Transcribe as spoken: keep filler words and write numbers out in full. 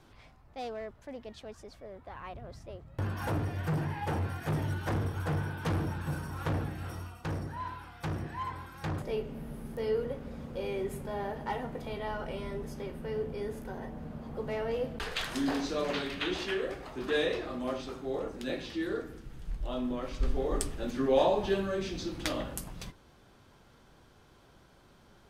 They were pretty good choices for the Idaho State. State food is the Idaho potato, and the state food is the huckleberry. We will celebrate this year, today, on March the fourth, next year, on March the fourth, and through all generations of time.